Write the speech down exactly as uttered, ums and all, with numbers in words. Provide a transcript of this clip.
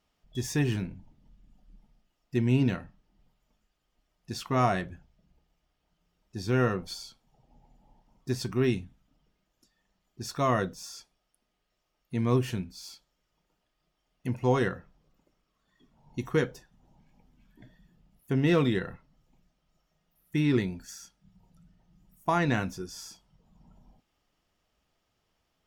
decision, demeanor, describe, deserves, disagree, discards, emotions, employer, equipped, familiar, feelings, finances,